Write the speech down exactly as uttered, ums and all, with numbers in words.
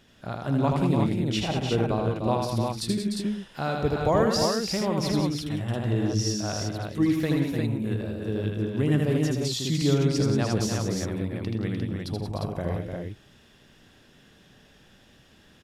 uh, unlocking, and we chatted a bit about it last week too. Uh, but Boris, Boris came on this week and had his, uh, his briefing thing, the, the, the renovated studios, and that was something that we didn't really, didn't really talk about very, very